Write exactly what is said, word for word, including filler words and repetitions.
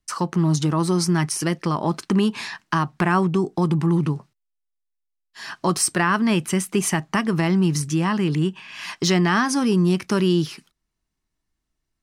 schopnosť rozoznať svetlo od tmy a pravdu od bludu. Od správnej cesty sa tak veľmi vzdialili, že názory niektorých